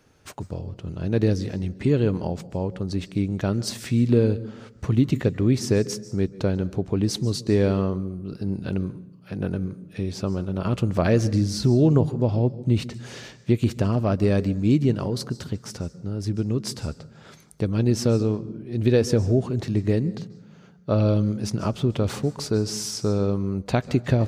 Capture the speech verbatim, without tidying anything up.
aufgebaut. Und einer, der sich ein Imperium aufbaut und sich gegen ganz viele Politiker durchsetzt mit einem Populismus, der in einem, in einem, ich sag mal, in einer Art und Weise, die so noch überhaupt nicht wirklich da war, der die Medien ausgetrickst hat, ne, sie benutzt hat. Der Mann ist also, entweder ist er hochintelligent, ähm, ist ein absoluter Fuchs, ist ähm, Taktiker